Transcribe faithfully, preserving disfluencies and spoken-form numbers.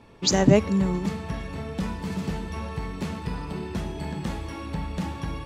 avec nous.